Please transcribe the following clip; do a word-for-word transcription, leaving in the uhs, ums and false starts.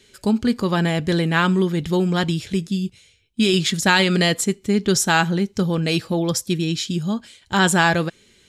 Komplikované byly námluvy dvou mladých lidí, jejichž vzájemné city dosáhly toho nejchoulostivějšího a zároveň